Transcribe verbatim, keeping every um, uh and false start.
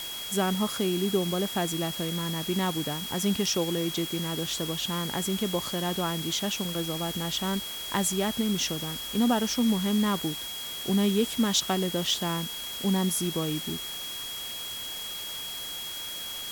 زنها خیلی دنبال فضیلت‌های معنوی نبودن، از اینکه شغلای جدی نداشته باشن، از اینکه با خرد و اندیشه‌شون قضاوت نشن اذیت نمی‌شدن. اینا براشون مهم نبود. اونا یک مشغله داشتن، اونم زیبایی بود.